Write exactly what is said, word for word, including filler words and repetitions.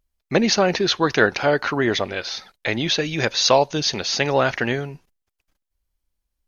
Many scientists work their entire careers on this, and you say you have solved this in a single afternoon?